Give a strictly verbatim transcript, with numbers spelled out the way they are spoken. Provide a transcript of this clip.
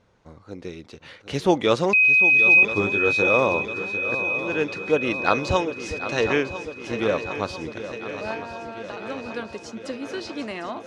어 근데 이제 계속 여성 계속 여성 보여드려서요. 그래서 오늘은 특별히 남성 스타일을 준비해 봤습니다. 와 남성분들한테 진짜 희소식이네요.